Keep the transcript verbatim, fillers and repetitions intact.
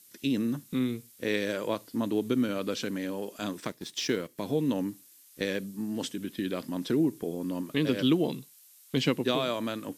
in mm. eh, och att man då bemödar sig med att äh, faktiskt köpa honom eh, måste ju betyda att man tror på honom. Det är inte ett eh, lån. Men köpa på. Ja, ja, men och